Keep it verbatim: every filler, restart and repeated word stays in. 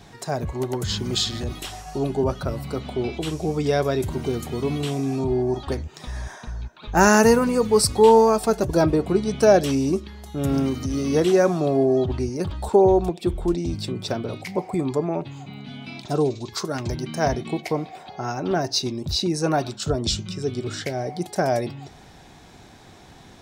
atari ku rwego rushimishije ubu ngubu bakavuga ko ubu ngubu yaba ari ku rwego rumwe n'urwe. Ah rero niyo Bosco afata bwa mbere kuri gitari yari yamubwiye ko mu by'ukuri ikintu cya mbere agomba kwiyumvamo ari ugucuranga gitari kuko nta kintu cyiza nta gicurangisho cyiza girusha gitari.